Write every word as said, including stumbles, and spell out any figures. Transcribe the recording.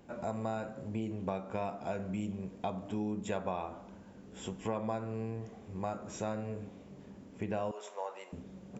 Ahmad bin Bakar bin Abdul Jabbar Suparman Markasan, Firdaus Nordin.